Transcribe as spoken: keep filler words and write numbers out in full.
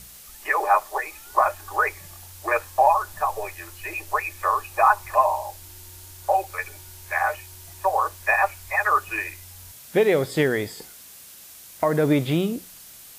You have reached Russ Grease with R W C research dot com. Open dash source dash energy. Video series R W G